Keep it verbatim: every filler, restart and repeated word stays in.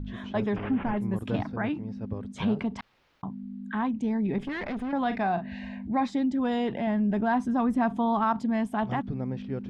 Like there's two sides of this camp, right? Take a towel. I dare you. If you're if you're like a rush into it and the glasses always half full optimist, I, that's